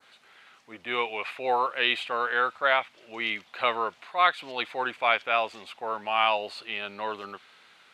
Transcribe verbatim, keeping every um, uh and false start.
We do it with four A-Star aircraft. We cover approximately forty-five thousand square miles in northern